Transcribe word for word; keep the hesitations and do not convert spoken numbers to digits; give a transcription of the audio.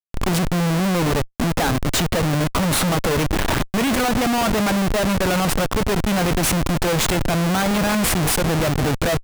così come un numero in tanti cittadini consumatori. Vi ritrovati a Modem all'interno della nostra copertina, avete sentito Stefan Majorans, il sorvegliante del prezzo.